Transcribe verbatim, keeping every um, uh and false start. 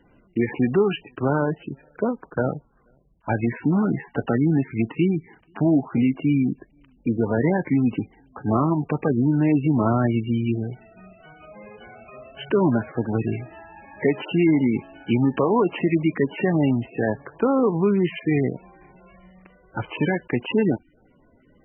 Если дождь плачет, кап-кап, а весной с тополиных ветвей пух летит, и говорят люди, к нам тополиная зима явилась. Что у нас во дворе? Качели, и мы по очереди качаемся, кто выше. А вчера к качелям